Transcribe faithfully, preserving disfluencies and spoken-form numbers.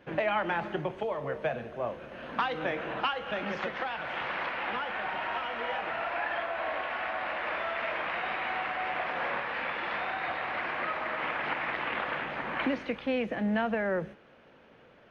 They are, Master, before we're fed and clothed. I think, I think it's a travesty. And I think it's time we end it. Mister Keyes, another